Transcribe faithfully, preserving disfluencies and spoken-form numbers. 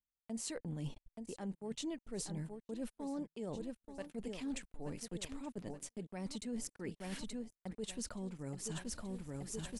And certainly, the unfortunate prisoner would have fallen ill but for the counterpoise which Providence had granted to his grief, and which was called Rosa.